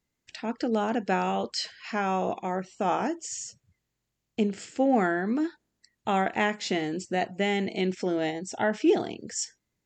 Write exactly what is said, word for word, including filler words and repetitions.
I've talked a lot about how our thoughts inform our actions that then influence our feelings.